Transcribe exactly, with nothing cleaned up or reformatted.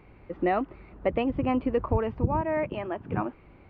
Snow. But thanks again to the Coldest Water, and let's get on with